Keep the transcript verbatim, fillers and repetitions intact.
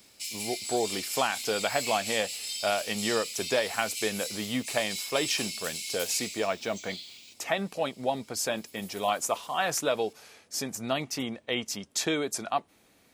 broadly flat. Uh, the headline here uh, in Europe today has been the U K inflation print, uh, C P I jumping ten point one percent in July. It's the highest level since nineteen eighty-two. It's an up